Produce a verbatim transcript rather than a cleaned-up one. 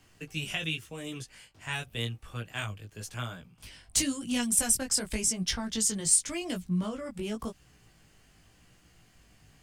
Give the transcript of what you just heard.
the heavy flames have been put out at this time. Two young suspects are facing charges in a string of motor vehicle